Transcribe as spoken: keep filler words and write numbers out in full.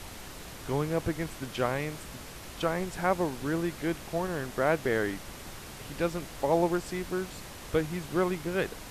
Going up against the Giants, the Giants have a really good corner in Bradbury. He doesn't follow receivers, but he's really good.